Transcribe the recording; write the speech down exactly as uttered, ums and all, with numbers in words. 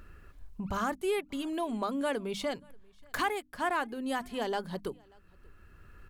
ભારતીય ટીમનું મંગળ મિશન ખરેખર આ દુનિયાથી અલગ હતું.